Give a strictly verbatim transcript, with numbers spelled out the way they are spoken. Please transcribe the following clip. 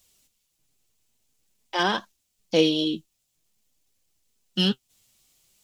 đó thì ừ,